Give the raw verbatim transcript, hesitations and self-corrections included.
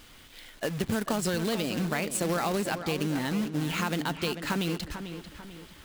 the protocols are living, right? So we're always updating them. We have an update coming to